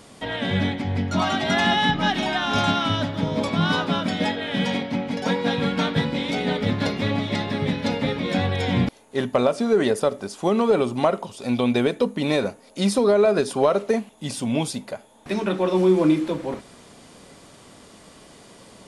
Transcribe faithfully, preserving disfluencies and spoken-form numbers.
El Palacio de Bellas Artes fue uno de los marcos en donde Beto Pineda hizo gala de su arte y su música. Tengo un recuerdo muy bonito porque